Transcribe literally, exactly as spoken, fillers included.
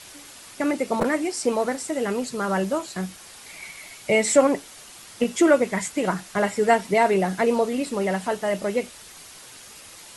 prácticamente como nadie, sin moverse de la misma baldosa. Eh, son el chulo que castiga a la ciudad de Ávila, al inmovilismo y a la falta de proyecto.